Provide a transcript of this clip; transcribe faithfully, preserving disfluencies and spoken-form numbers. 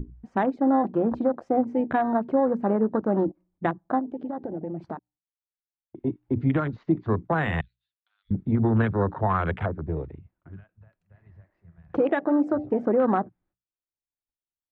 最初の原子力潜水艦が供与されることに楽観的だと述べました。If you don't stick to a plan, you will never acquire the capability. 計画に沿ってそれを